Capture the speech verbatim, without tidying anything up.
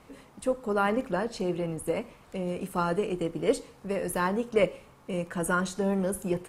çok kolaylıkla çevrenize e, ifade edebilir ve özellikle e, kazançlarınız, yatırımlarınız